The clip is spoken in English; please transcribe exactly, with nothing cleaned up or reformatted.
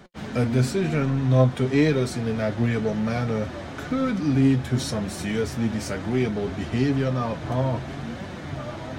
A decision not to aid us in an agreeable manner could lead to some seriously disagreeable behavior on our part.